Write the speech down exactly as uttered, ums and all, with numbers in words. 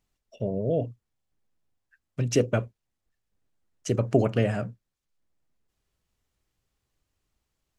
โหมันเจ็บแบบเจ็บแบบปวดเลยอะครับ